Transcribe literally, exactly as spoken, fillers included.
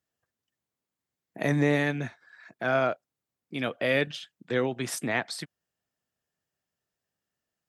And then, uh, you know, edge, there will be snaps